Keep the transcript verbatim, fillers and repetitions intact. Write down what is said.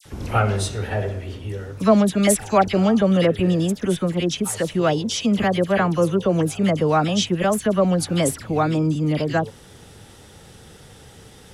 Vă mulțumesc foarte mult, domnule prim-ministru, sunt fericit să fiu aici și, într-adevăr, am văzut o mulțime de oameni și vreau să vă mulțumesc, oameni din Regatul